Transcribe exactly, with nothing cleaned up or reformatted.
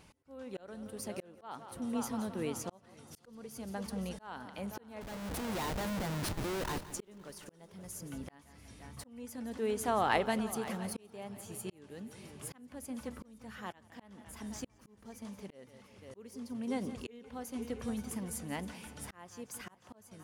서울 여론조사 결과 총리 선호도에서 지금 모리스 연방 총리가 앤소니 알바니지 야당 당수를 앞지른 것으로 나타났습니다. 총리 선호도에서 알바니지 당수에 대한 지지율은 삼 퍼센트포인트 하락한 삼십구 퍼센트를, 모리슨 총리는 일 퍼센트포인트 상승한 사십사 퍼센트